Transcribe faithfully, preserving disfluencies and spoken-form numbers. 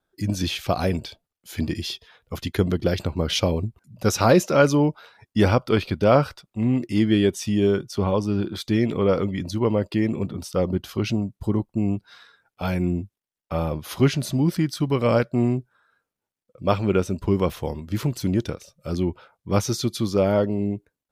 in sich vereint, finde ich. Auf die können wir gleich nochmal schauen. Das heißt also, ihr habt euch gedacht, mh, ehe wir jetzt hier zu Hause stehen oder irgendwie in den Supermarkt gehen und uns da mit frischen Produkten einen äh, frischen Smoothie zubereiten, machen wir das in Pulverform. Wie funktioniert das? Also was ist sozusagen